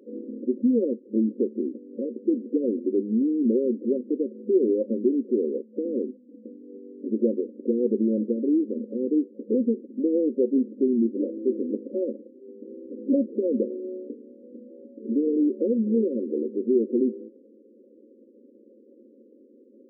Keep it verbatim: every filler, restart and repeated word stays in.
The T R three fifty helps exchange with a new, more aggressive exterior and interior styling. As you can discover the B M Ws and Audis, there's a small but extremely electric in the past. Let's find out. Nearly every angle of the vehicle is